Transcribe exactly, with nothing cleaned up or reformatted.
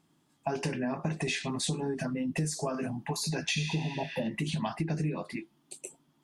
Al torneo partecipano solitamente squadre composte da cinque combattenti chiamati Patrioti.